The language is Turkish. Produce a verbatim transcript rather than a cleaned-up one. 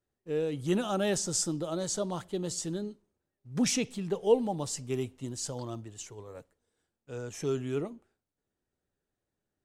e, yeni anayasasında Anayasa Mahkemesi'nin bu şekilde olmaması gerektiğini savunan birisi olarak e, söylüyorum.